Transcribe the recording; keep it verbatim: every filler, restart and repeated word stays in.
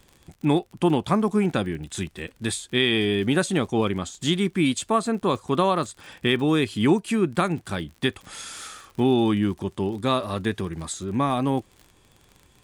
のとの単独インタビューについてです。えー、見出しにはこうあります。 ジーディーピーいちパーセント はこだわらず、えー、防衛費要求段階でということが出ております。まああの